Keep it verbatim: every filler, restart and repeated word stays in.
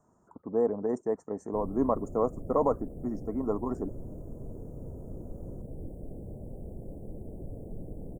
tudeerinud Eesti Ekspressi loodud ümmarguste vastuste robotit, püsis ta kindlal kursil.